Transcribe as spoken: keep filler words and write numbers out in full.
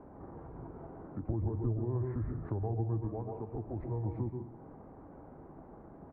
Depois vai ter um lanche, Jornal do Meio do Mar, está proporcionando o seu